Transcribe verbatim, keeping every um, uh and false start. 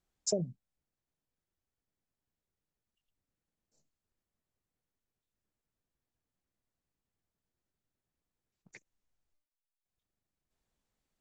سنة.